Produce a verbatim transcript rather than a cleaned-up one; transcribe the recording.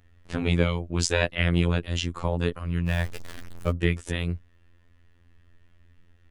Tell me though, was that amulet, as you called it, on your neck a big thing?